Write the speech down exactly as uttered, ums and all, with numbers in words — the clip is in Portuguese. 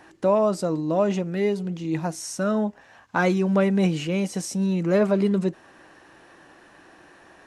tosa, loja mesmo de ração, aí uma emergência assim, leva ali no